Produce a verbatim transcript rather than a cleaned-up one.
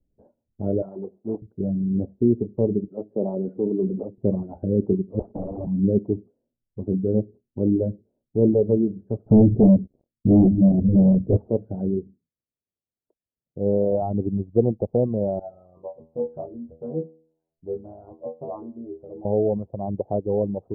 على على سلوك يعني نفسية الفرد بتأثر على شغله، بتأثر على حياته، بتأثر على عملاته، واخد بالك؟ ولا ولا الراجل الشخص ممكن ما ما- ما تأثرش عليه. آه يعني بالنسبة لي أنت فاهم، هي ما تأثرش عليه، أنت فاهم؟ لأنها هتأثر عليه ليه؟ طالما هو مثلا عنده حاجة هو المفروض